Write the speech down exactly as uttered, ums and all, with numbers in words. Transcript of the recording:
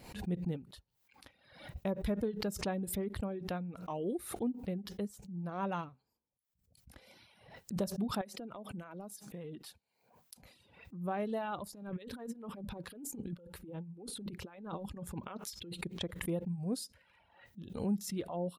mitnimmt. Er päppelt das kleine Fellknäuel dann auf und nennt es Nala. Das Buch heißt dann auch Nalas Welt. Weil er auf seiner Weltreise noch ein paar Grenzen überqueren muss und die Kleine auch noch vom Arzt durchgecheckt werden muss und sie auch